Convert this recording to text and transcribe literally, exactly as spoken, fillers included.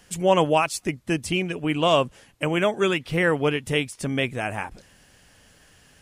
just want to watch the, the team that we love, and we don't really care what it takes to make that happen.